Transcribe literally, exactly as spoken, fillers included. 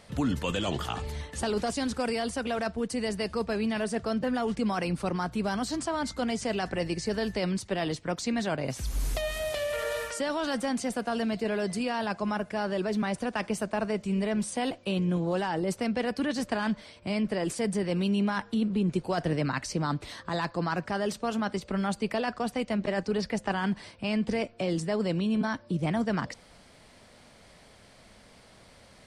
Pulpo de lonja. Salutacions cordials, soc Laura Puig i des de COPE Vinaròs contem l'última hora informativa, no sense abans conèixer la predicció del temps per a les pròximes hores. Segons l'Agència Estatal de Meteorologia, a la comarca del Baix Maestrat aquesta tarda tindrem cel ennuvolat. Les temperatures estaran entre el setze de mínima i vint-i-quatre de màxima. A la comarca dels Ports, mateix pronòstic a la costa i temperatures que estaran entre els deu de mínima i dinou de màxima.